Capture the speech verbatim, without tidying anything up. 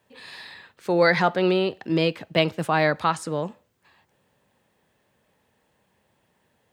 for helping me make Bank the Fire possible.